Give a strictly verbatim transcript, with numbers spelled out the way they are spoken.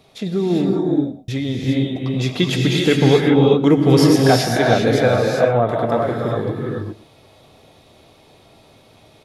Do, de, de que tipo de tribo, grupo você se encaixa? Obrigado, essa é a palavra que eu estava procurando.